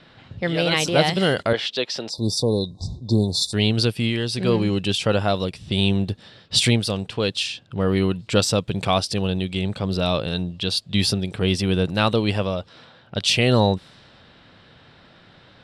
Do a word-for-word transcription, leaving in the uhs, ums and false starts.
your yeah, main that's, idea. That's been our, our shtick since we started doing streams a few years ago. Mm-hmm. We would just try to have like themed streams on Twitch where we would dress up in costume when a new game comes out and just do something crazy with it. Now that we have a, a channel